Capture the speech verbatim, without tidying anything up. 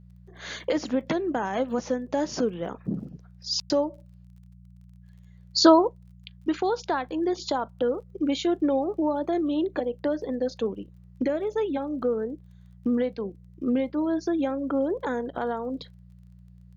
is written by Vasanta Surya. So, so before starting this chapter, we should know who are the main characters in the story. There is a young girl, Mridu. Mridu is a young girl and around